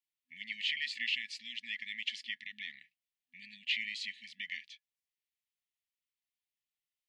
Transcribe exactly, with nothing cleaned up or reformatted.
Мы не учились решать сложные экономические проблемы. Мы научились их избегать.